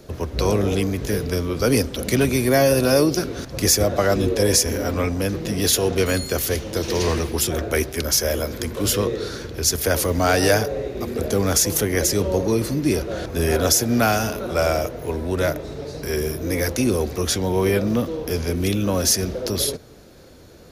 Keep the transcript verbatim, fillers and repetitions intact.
Por todos los límites de endeudamiento. ¿Qué es lo que es grave de la deuda? Que se va pagando intereses anualmente y eso obviamente afecta a todos los recursos que el país tiene hacia adelante. Incluso el C F E fue más allá a plantear una cifra que ha sido poco difundida. De no hacer nada, la holgura eh, negativa de un próximo gobierno es de mil novecientos